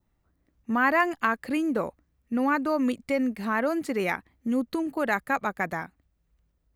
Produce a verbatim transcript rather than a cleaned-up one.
ᱢᱟᱨᱟᱝ ᱟᱠᱷᱨᱤᱧ ᱫᱚ ᱱᱚᱣᱟ ᱫᱚ ᱢᱤᱫᱴᱟᱝ ᱜᱷᱟᱸᱨᱚᱧᱡᱽ ᱨᱮᱭᱟᱜ ᱧᱩᱛᱩᱢ ᱠᱚ ᱨᱟᱠᱟᱵ ᱟᱠᱟᱫᱟ ᱾